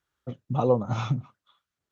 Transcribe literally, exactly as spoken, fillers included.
ভালো না।